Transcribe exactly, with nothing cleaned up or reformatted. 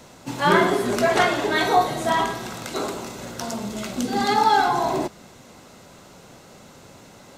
Uh, this is for Honey. Can I hold it, Seth?